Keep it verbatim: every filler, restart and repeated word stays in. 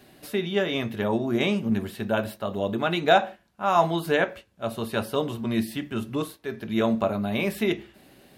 Seria entre a U E M, Universidade Estadual de Maringá, a AMUSEP, Associação dos Municípios do Setentrião Paranaense,